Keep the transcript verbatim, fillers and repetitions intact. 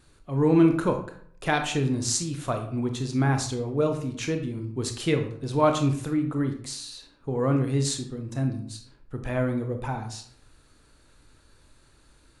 A Roman cook, captured in a sea fight in which his master, a wealthy tribune, was killed, is watching three Greeks, who are under his superintendence, preparing a repast.